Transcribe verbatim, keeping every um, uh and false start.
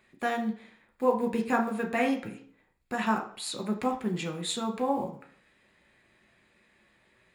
then what would become of a baby, perhaps of a Popenjoy so born?